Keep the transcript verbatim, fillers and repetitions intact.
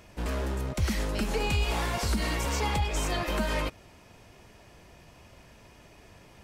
Maybe I should take somebody.